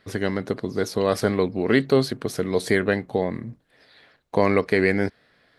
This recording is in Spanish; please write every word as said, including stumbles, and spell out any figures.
Básicamente, pues de eso hacen los burritos y pues se los sirven con, con lo que vienen.